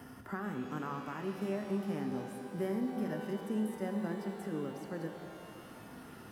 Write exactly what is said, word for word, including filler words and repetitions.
Prime on all body care and candles. Then get a fifteen stem bunch of tulips for the